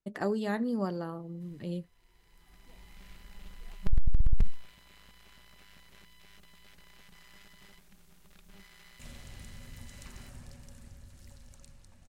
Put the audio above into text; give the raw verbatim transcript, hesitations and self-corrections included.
قوي يعني ولا ايه؟